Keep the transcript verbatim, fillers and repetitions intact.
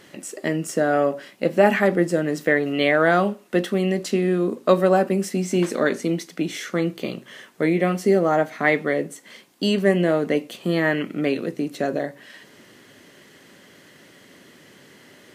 And so if that hybrid zone is very narrow between the two overlapping species, or it seems to be shrinking, where you don't see a lot of hybrids, even though they can mate with each other,